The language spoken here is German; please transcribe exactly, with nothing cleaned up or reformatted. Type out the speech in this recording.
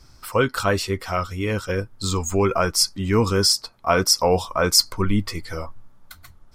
erfolgreiche Karriere sowohl als Jurist als auch als Politiker.